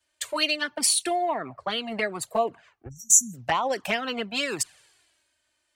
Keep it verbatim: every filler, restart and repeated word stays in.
tweeting up a storm, claiming there was, quote, ballot counting abuse.